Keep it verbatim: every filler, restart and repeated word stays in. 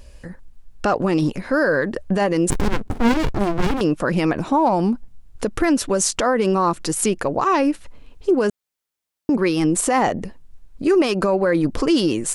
But when he heard that instead of quietly waiting for him at home, the prince was starting off to seek a wife, he was angry and said, "You may go where you please,